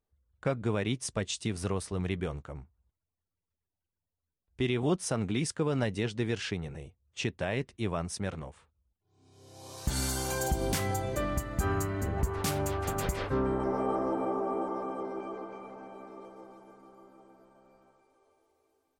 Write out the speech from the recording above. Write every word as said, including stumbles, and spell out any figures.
Как говорить с почти взрослым ребенком. Перевод с английского Надежды Вершининой. Читает Иван Смирнов.